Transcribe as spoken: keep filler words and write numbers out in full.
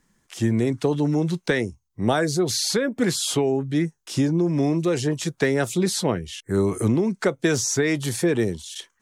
que nem todo mundo tem. Mas eu sempre soube que no mundo a gente tem aflições. Eu, eu nunca pensei diferente.